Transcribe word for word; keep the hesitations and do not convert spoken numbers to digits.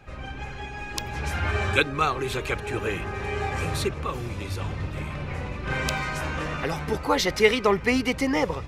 Gunmar les a capturés. Je ne sais pas où il les a emmenés. Alors pourquoi j'atterris dans le pays des ténèbres?